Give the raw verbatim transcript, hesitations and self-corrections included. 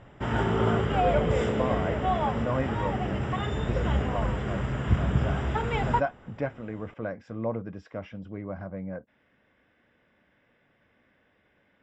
That definitely reflects a lot of the discussions we were having at